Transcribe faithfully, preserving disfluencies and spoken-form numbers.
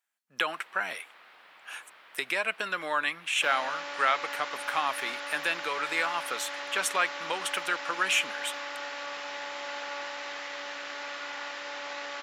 don't pray. They get up in the morning, shower, grab a cup of coffee, and then go to the office, just like most of their parishioners.